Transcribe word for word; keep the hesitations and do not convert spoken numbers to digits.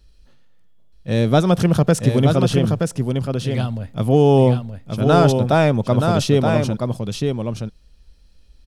ואז הם מתחילים לחפש כיוונים חדשים. ואז הם מתחילים לחפש כיוונים חדשים. לגמרי. עברו שנה, שנתיים, או כמה חודשים, או כמה חודשים, או לא משנה.